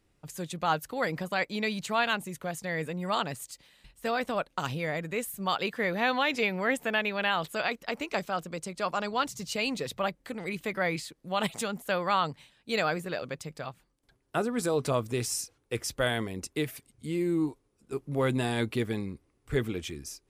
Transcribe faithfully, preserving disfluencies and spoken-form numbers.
of such a bad scoring because, you know, you try and answer these questionnaires and you're honest. So I thought, ah, here, out of this motley crew, how am I doing worse than anyone else? So I, I think I felt a bit ticked off and I wanted to change it, but I couldn't really figure out what I'd done so wrong. You know, I was a little bit ticked off. As a result of this experiment, if you were now given privileges,